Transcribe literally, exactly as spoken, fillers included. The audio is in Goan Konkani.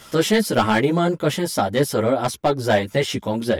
तशेंच राहाणीमान कशें सादें सरळ आसपाक जाय तें शिकोंक जाय.